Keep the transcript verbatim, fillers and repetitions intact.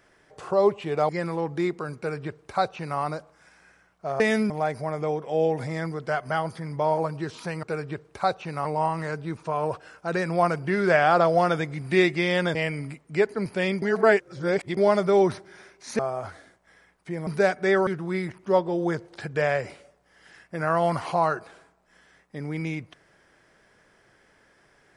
approach it, I'll get in a little deeper instead of just touching on it. Uh, like one of those old hymns with that bouncing ball and just sing instead of just touching along as you follow. I didn't want to do that. I wanted to dig in and, and get some things. We were right. One of those uh, feelings that they were, we struggle with today in our own heart, and we need